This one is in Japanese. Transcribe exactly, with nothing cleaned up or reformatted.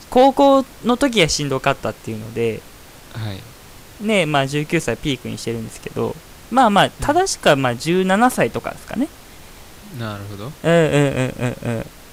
高校の時はしんどかったっていうので、はい、ねまあじゅうきゅうさいピークにしてるんですけど、まあまあ正しくはまあじゅうななさいとかですかね。なるほど。うんうんうんうんうん。